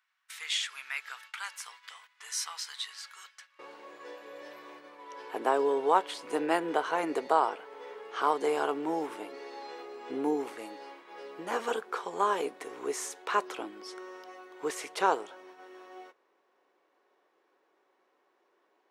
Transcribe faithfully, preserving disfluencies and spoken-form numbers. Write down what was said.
Fish we make of pretzel dough. This sausage is good. And I will watch the men behind the bar, how they are moving, moving, never collide with patrons, with each other.